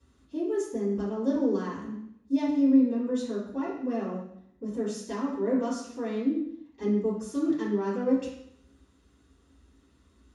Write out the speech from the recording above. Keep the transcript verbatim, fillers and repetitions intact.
He was then but a little lad, yet he remembers her quite well, with her stout, robust frame, and buxom and rather attractive